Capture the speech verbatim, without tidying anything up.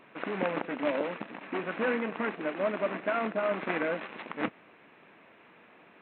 A few moments ago, he's appearing in person at Warner Brothers' downtown theater.